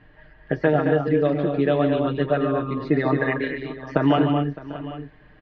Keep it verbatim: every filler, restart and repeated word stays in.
ఖచ్చితంగా అందశ్రీ కావచ్చు, కీరవాణి ఈ మధ్య కాలంలో పిలిచి రేవంత్ రెడ్డి సన్మానం